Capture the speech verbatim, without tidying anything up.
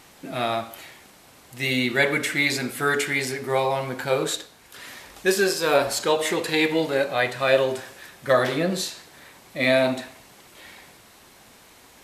uh, the redwood trees and fir trees that grow along the coast. This is a sculptural table that I titled Guardians, and